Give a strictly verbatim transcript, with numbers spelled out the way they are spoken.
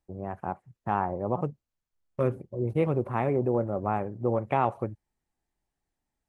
อย่างเงี้ยครับใช่แล้วว่าคนคนอย่างเช่นคนสุดท้ายก็จะโดนแบบว่าโดนเก้าคน